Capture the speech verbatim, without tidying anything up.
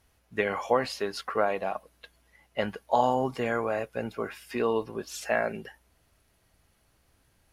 Their horses cried out, and all their weapons were filled with sand.